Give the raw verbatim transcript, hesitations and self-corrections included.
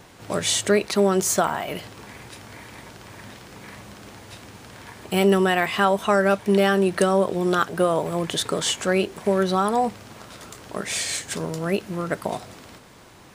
or straight to one side. And no matter how hard up and down you go, it will not go. It will just go straight horizontal or straight vertical.